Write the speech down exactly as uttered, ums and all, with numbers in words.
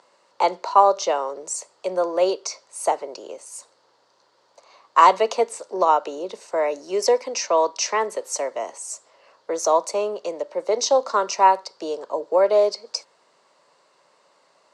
and Paul Jones in the late seventies. Advocates lobbied for a user-controlled transit service, resulting in the provincial contract being awarded to